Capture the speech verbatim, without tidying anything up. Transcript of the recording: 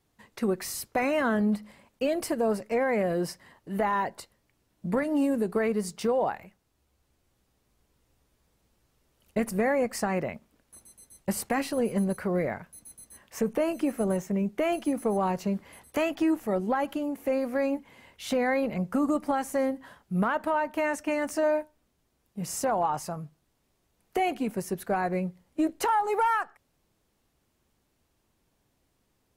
to expand into those areas that bring you the greatest joy. It's very exciting, especially in the career. So thank you for listening. Thank you for watching. Thank you for liking, favoring, sharing, and Google Plussing my podcast, Cancer. You're so awesome. Thank you for subscribing. You totally rock!